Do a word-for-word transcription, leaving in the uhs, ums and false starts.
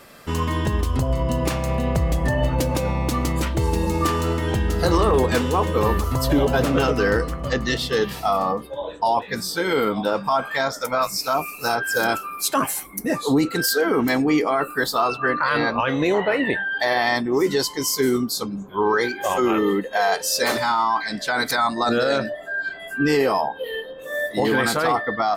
Hello and welcome to another edition of All Consumed, a podcast about stuff that uh, stuff yes. we consume. And we are Chris Osborne and, and I'm Neil Davey. And we just consumed some great oh, food man. at Sen Hao in Chinatown, London. Yeah. Neil, what you want to talk about